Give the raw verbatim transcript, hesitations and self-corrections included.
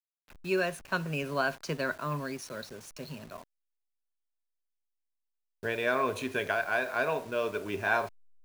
U S companies left to their own resources to handle. Randy, I don't know what you think. I, I, I don't know that we have